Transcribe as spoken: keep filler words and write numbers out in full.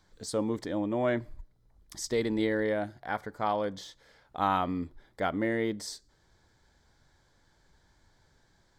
So moved to Illinois, stayed in the area after college, um, got married